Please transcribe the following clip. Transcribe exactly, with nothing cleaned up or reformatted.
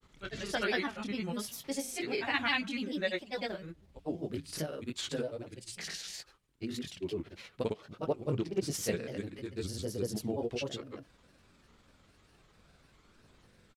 small portion.